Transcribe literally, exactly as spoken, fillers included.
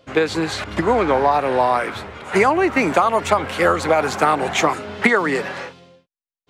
business. He ruined a lot of lives. The only thing Donald Trump cares about is Donald Trump, period.